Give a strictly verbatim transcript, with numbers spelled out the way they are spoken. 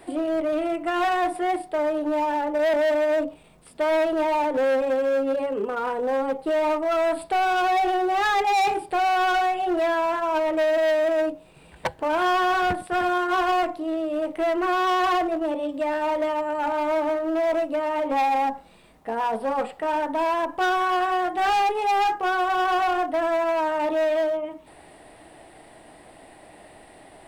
ይርጋስ ስቶኛል ስቶኛል የማኖቼ ስቶኛል ስቶኛል ፓሳኪ ከማል መርጃላ መርጃላ казошка да падаре падаре